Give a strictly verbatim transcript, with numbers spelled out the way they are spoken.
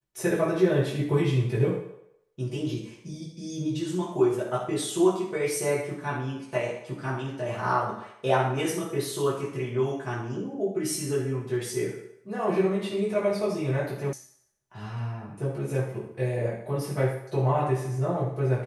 ser levado adiante e corrigir, entendeu? Entendi. E e me diz uma coisa, a pessoa que percebe que o caminho que tá e que o caminho tá errado, é a mesma pessoa que trilhou o caminho ou precisa vir um terceiro? Não, geralmente ninguém trabalha sozinho, né, tu tem um Ah. Então, por exemplo, eh, quando você vai tomar uma decisão, por exemplo